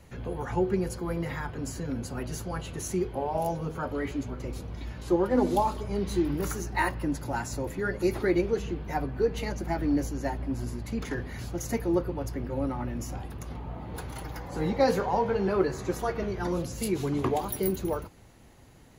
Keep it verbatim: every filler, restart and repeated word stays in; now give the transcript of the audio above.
but we're hoping it's going to happen soon. So I just want you to see all the preparations we're taking. So we're gonna walk into Missus Atkins' class. So if you're in eighth grade English, you have a good chance of having Missus Atkins as a teacher. Let's take a look at what's been going on inside. So you guys are all gonna notice, just like in the L M C, when you walk into our